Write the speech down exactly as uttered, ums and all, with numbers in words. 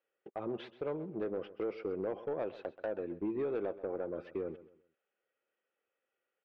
Armstrong demostró su enojo al sacar el vídeo de la programación.